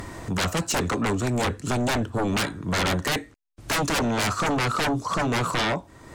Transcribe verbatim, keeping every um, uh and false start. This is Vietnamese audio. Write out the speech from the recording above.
và phát triển cộng đồng doanh nghiệp, doanh nhân hùng mạnh và đoàn kết. Tinh thần là không nói không, không nói khó.